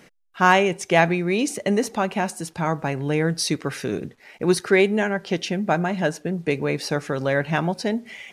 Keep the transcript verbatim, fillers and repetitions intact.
Hi, it's Gabby Reese, and this podcast is powered by Laird Superfood. It was created in our kitchen by my husband, big wave surfer Laird Hamilton,